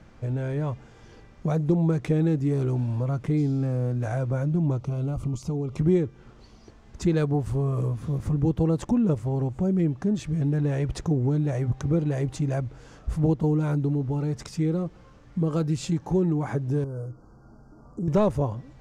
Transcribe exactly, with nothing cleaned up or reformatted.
هنايا وعندهم مكانه ديالهم، راه كاين اللعابه عندهم مكانه في المستوى الكبير تيلعبوا في, في, في البطولات كلها في اوروبا. ما يمكنش بان لاعب تكون لاعب كبر لاعب تيلعب في بطوله عنده مباريات كثيره ما غاديش يكون واحد اضافه